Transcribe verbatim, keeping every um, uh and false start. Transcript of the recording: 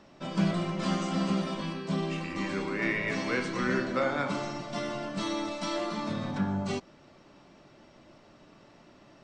She's away in westward bound.